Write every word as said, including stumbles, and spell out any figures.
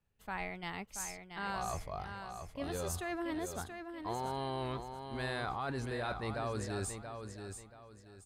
Fire next. Fire next. Wow, fire. Uh, wow, fire. Give us yeah. the story behind Give this one. Story behind this um, one. Man, honestly, I think I was just.